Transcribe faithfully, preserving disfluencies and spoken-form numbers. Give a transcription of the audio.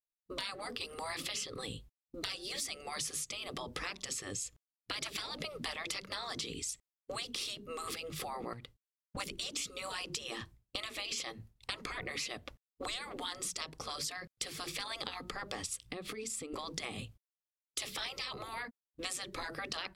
by working more efficiently, by using more sustainable practices, by developing better technologies, we keep moving forward. With each new idea, innovation, and partnership, we are one step closer to fulfilling our purpose every single day. To find out more, visit parker dot